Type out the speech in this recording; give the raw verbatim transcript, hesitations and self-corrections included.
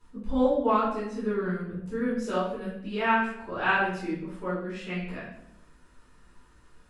The Pole walked into the room and threw himself in a theatrical attitude before Grushenka.